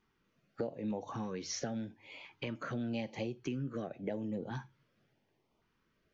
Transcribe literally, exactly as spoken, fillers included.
Gọi một hồi xong em không nghe thấy tiếng gọi đâu nữa